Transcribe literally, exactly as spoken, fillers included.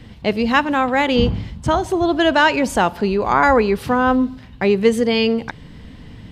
If you haven't already, tell us a little bit about yourself, who you are, where you're from, are you visiting?